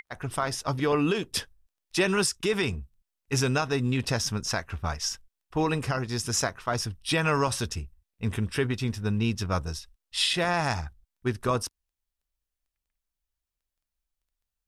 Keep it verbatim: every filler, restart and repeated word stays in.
sacrifice of your loot. Generous giving is another New Testament sacrifice. Paul encourages the sacrifice of generosity in contributing to the needs of others. Share with God's